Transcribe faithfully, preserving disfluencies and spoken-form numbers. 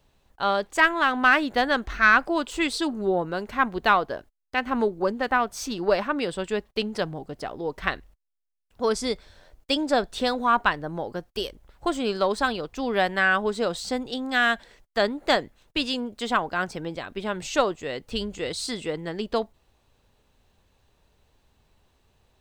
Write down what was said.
呃，蟑螂、蚂蚁等等爬过去是我们看不到的，但他们闻得到气味，他们有时候就会盯着某个角落看，或者是盯着天花板的某个点，或许你楼上有住人啊，或是有声音啊等等。毕竟就像我刚刚前面讲，毕竟他们嗅觉、听觉、视觉能力都